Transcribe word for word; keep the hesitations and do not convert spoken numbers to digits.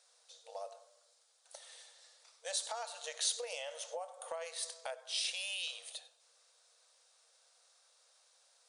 blood. This passage explains what Christ achieved.